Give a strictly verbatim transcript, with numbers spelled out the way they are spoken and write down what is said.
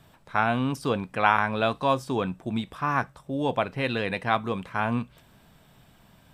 ทั้งส่วนกลางแล้วก็ส่วนภูมิภาคทั่วประเทศเลยนะครับรวมทั้ง